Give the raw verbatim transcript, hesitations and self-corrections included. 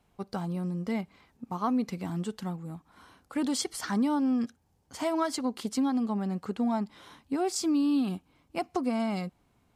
것도 아니었는데 마음이 되게 안 좋더라고요. 그래도 십사 년 사용하시고 기증하는 거면은 그동안 열심히 예쁘게